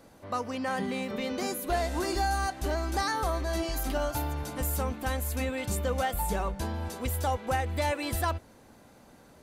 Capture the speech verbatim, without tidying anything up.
But we not living this way. We go up and down on the East Coast, and sometimes we reach the West, yo. We stop where there is a